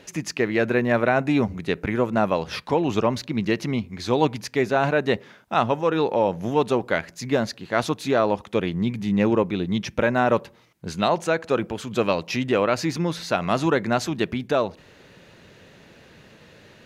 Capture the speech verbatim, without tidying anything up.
Stické vyjadrenia v rádiu, kde prirovnával školu s rómskymi deťmi k zoologickej záhrade a hovoril o v úvodzovkách cigánskych asociáloch, ktorí nikdy neurobili nič pre národ. Znalca, ktorý posudzoval, či ide o rasizmus, sa Mazurek na súde pýtal: